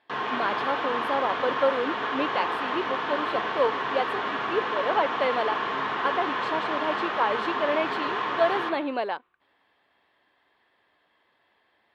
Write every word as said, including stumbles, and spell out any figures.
माझ्या फोनचा वापर करून मी टॅक्सीही बुक करू शकतो याचं किती बरं वाटतंय मला. आता रिक्षा शोधायची काळजी करण्याची गरज नाही मला.